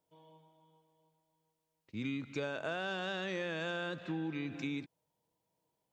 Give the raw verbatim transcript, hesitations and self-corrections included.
تلك آيات الكتاب